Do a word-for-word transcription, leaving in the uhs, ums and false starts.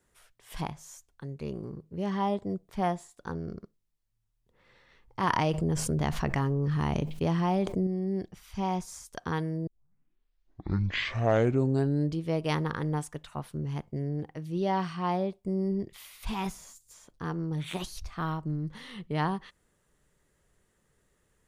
fest an Dingen. Wir halten fest an Ereignissen der Vergangenheit. Wir halten fest an Entscheidungen, die wir gerne anders getroffen hätten. Wir halten fest am Recht haben, ja.